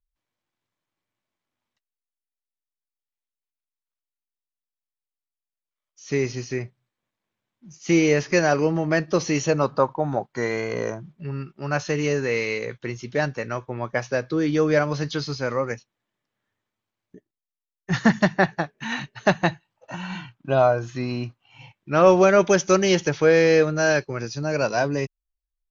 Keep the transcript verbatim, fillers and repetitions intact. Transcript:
Sí, sí, sí. Sí, es que en algún momento sí se notó como que un- una serie de principiante, ¿no? Como que hasta tú y yo hubiéramos hecho esos errores. No, sí. No, bueno, pues Tony, este fue una conversación agradable.